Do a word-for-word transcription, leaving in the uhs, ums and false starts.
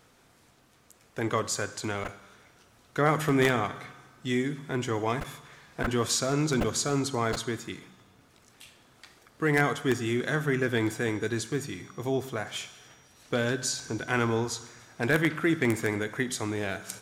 Then God said to Noah, "Go out from the ark, you and your wife, and your sons and your sons' wives with you. Bring out with you every living thing that is with you, of all flesh, birds and animals, and every creeping thing that creeps on the earth.